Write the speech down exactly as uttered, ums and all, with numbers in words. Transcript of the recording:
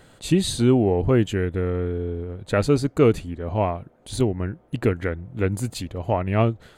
其实我会觉得，假设是个体的话，就是我们一个人人自己的话，你要